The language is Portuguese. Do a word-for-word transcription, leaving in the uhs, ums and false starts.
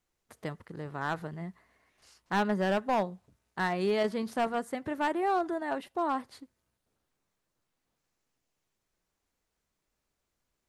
do tempo que levava, né? Ah, mas era bom. Aí a gente tava sempre variando, né, o esporte.